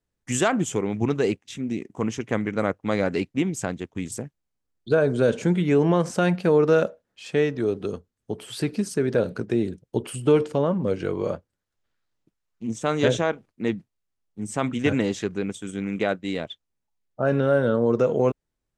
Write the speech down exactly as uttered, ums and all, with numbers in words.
Güzel bir soru mu? Bunu da ek, şimdi konuşurken birden aklıma geldi. Ekleyeyim mi sence quiz'e? Güzel güzel. Çünkü Yılmaz sanki orada şey diyordu. otuz sekiz ise bir dakika değil. otuz dört falan mı acaba? İnsan Evet. yaşar ne insan bilir ne yaşadığını sözünün geldiği yer. Aynen aynen orada orada